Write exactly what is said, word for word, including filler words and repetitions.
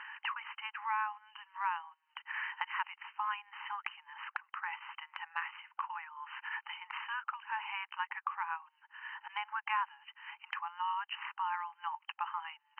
twist it round and round, and have its fine silkiness compressed into massive coils that encircled her head like a crown, and then were gathered into a large spiral knot behind.